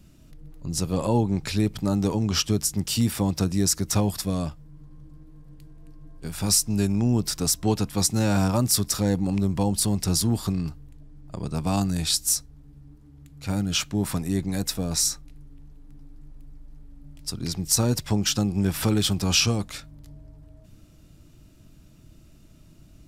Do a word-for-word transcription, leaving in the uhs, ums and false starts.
Unsere Augen klebten an der umgestürzten Kiefer, unter die es getaucht war. Wir fassten den Mut, das Boot etwas näher heranzutreiben, um den Baum zu untersuchen, aber da war nichts. Keine Spur von irgendetwas. Zu diesem Zeitpunkt standen wir völlig unter Schock.